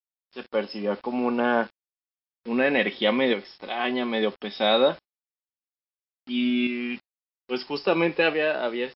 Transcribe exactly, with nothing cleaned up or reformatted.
se percibía como una, una energía medio extraña, medio pesada. Y pues justamente había, había